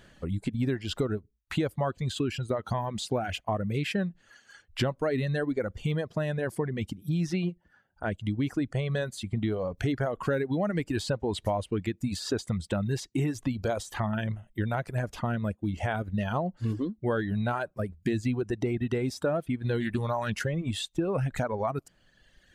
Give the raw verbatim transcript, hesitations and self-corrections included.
You could either just go to pfmarketingsolutions.com slash automation, jump right in there. We got a payment plan there for you to make it easy. Uh, you can do weekly payments. You can do a PayPal credit. We want to make it as simple as possible to get these systems done. This is the best time. You're not going to have time like we have now, mm-hmm. where you're not like busy with the day-to-day stuff. Even though you're doing online training, you still have got a lot of